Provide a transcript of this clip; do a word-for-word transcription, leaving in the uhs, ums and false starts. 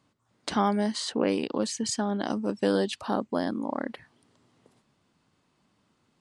Thomas Waite was the son of a village pub landlord.